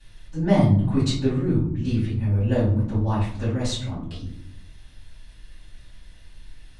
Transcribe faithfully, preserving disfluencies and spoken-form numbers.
The men quitted the room, leaving her alone with the wife of the restaurant keeper.